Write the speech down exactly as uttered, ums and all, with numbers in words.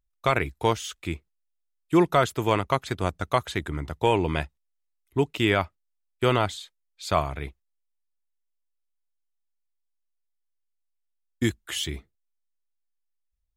Kari Koski, julkaistu vuonna kaksituhattakaksikymmentäkolme, lukija Jonas Saari. Yksi.